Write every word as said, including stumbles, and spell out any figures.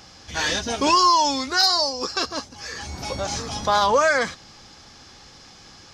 Oh no! Power!